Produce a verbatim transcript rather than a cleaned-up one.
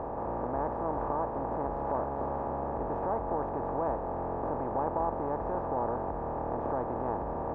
maximum hot intense spark. If the strike force gets wet, simply wipe off the excess water and strike again.